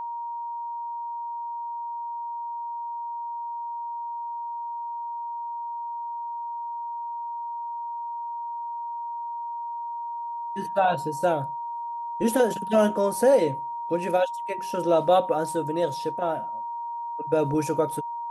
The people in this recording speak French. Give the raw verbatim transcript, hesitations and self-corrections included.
C'est ça, c'est ça. Juste, un- je te donne un conseil. Quand tu vas acheter quelque chose là-bas, un souvenir, je sais pas, un babouche ou quoi que ce soit.